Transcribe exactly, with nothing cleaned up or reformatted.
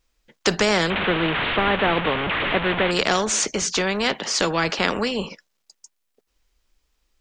The band released five albums. Everybody else is doing it, so why can't we?